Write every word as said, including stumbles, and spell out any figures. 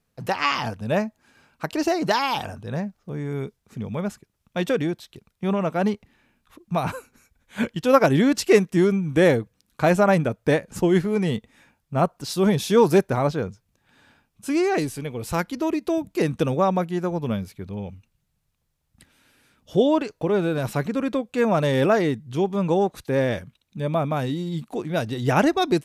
だーってね、はっきりせいだーなんてね、そういうふうに思いますけど、まあ、一応留置権、世の中にまあ一応だから留置権っていうんで返さないんだって、そういうふうになって、そういうふうにしようぜって話なんです。次がですね、これ先取り特権ってのがあんま聞いたことないんですけど、法律、これでね、先取り特権はね、えらい条文が多くて、でまあまあいいやれば別